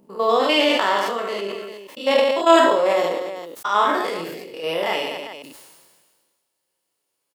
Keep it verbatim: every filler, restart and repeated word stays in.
ഗോവയിലെ താജ്ഹോട്ടലിൽ എപ്പോൾ പോയാലും അവിടെ ഏഴായി.